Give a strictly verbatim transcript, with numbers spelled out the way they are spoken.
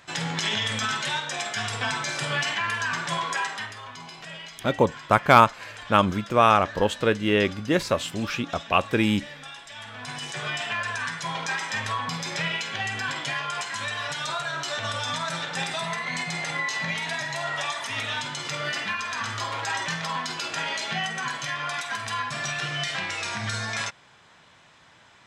Ako taká nám vytvára prostredie, kde sa slúši a patrí.